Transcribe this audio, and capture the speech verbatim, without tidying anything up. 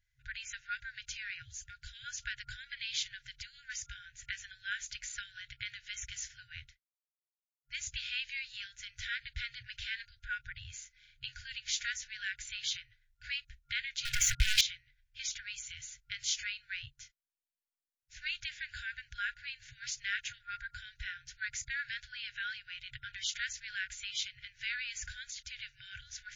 Properties of rubber materials are caused by the combination of the dual response as an elastic solid and a viscous fluid. This behavior yields in time-dependent mechanical properties, including stress relaxation, creep, energy dissipation, hysteresis, and strain rate. Three different carbon black reinforced natural rubber compounds were experimentally evaluated under stress relaxation, and various constitutive models were